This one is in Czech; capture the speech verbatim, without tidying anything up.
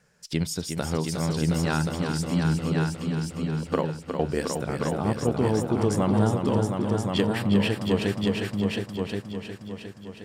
S tím se vztahují samozřejmě nějaký pro obě strany. A pro tu holku to znamená to, že už může tvořit, může tvořit, může tvořit, může tvořit.